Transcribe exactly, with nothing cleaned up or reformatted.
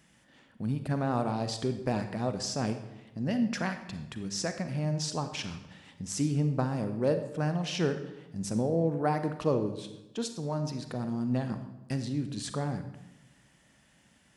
When he come out, I stood back out of sight and then tracked him to a second-hand slop shop and see him buy a red flannel shirt and some old ragged clothes, just the ones he's got on now, as you've described.